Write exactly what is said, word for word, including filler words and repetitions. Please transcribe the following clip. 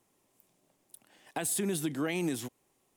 As soon as the grain is